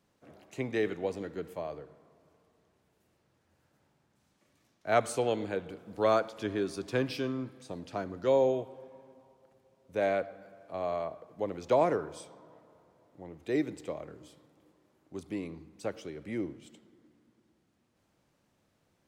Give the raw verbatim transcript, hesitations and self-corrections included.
King David wasn't a good father. Absalom had brought to his attention some time ago that uh, one of his daughters, one of David's daughters, was being sexually abused.